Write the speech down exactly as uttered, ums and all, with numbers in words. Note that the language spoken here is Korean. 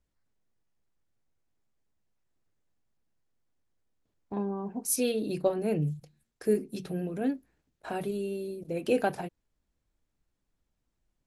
어, 혹시 이거는 그, 이 동물은 발이 네 개가 달,